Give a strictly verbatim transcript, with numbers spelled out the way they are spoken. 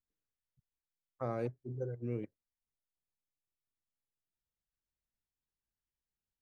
हाँ, एक नीदरलैंड में हुई।